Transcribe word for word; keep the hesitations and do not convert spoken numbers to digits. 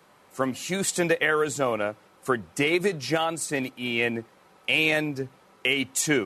from Houston to Arizona for David Johnson, Ian, and a two.